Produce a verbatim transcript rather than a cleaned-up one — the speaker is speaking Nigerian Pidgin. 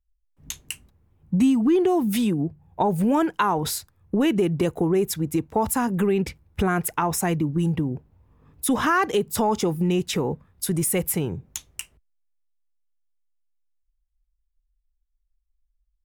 The window view of one house wey dey decorate with a porter-greened plant outside the window to add a touch of nature to the setting.